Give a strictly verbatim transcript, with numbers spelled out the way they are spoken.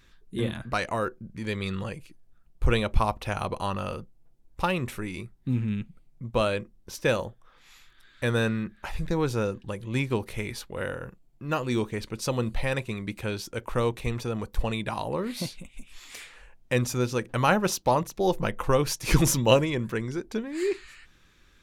Yeah. And by art, they mean like putting a pop tab on a pine tree, mm-hmm. but still. And then I think there was a like legal case where, not legal case, but someone panicking because a crow came to them with twenty dollars. And so there's like, am I responsible if my crow steals money and brings it to me?